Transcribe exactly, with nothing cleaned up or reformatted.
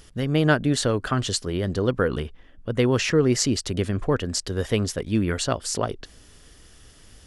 They may not do so consciously and deliberately, but they will surely cease to give importance to the things that you yourself slight.